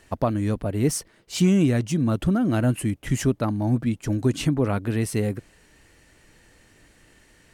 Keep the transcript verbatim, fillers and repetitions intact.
아빠노 요파레스 시윤 야주 마투나 ngaransu 투쇼타 마우비 종고 쳔보라 그레세